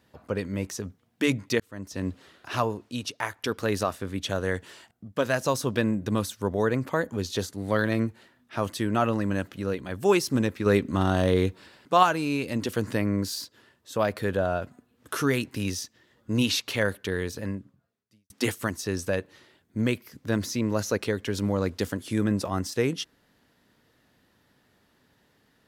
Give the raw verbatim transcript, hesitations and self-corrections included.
but it makes a big difference in how each actor plays off of each other. But that's also been the most rewarding part, was just learning how to not only manipulate my voice, manipulate my body and different things so I could uh, create these niche characters and differences that make them seem less like characters and more like different humans on stage.